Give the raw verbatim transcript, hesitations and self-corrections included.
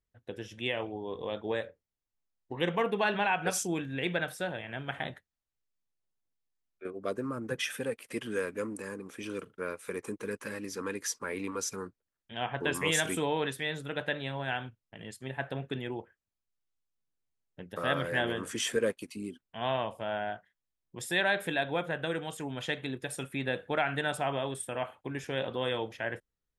كتشجيع و- واجواء. وغير برضو بقى الملعب نفسه بس واللعيبه نفسها، يعني اهم حاجه. وبعدين ما عندكش فرق كتير جامدة يعني، مفيش غير فرقتين تلاتة، أهلي زمالك إسماعيلي مثلا يعني حتى الاسماعيلي نفسه، والمصري. هو الاسماعيلي نفسه درجه تانية هو يا عم، يعني الاسماعيلي حتى ممكن يروح. انت فاهم احنا فيعني بن... مفيش فرق كتير. اه ف بس ايه رايك في الاجواء بتاع الدوري المصري والمشاكل اللي بتحصل فيه ده؟ الكوره عندنا صعبه قوي الصراحه، كل شويه قضايا ومش عارف